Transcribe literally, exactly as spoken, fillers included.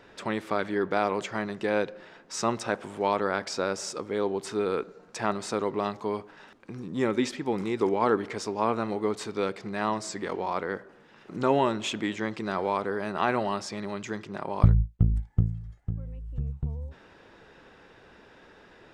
twenty-five year battle trying to get some type of water access available to the town of Cerro Blanco. You know, these people need the water because a lot of them will go to the canals to get water. No one should be drinking that water, and I don't want to see anyone drinking that water.